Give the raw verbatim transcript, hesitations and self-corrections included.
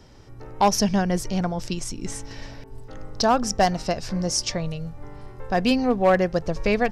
also known as animal feces. Dogs benefit from this training by being rewarded with their favorite